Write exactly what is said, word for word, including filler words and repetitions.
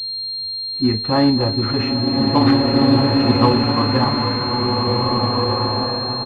He obtained a position in Boston, which he held for about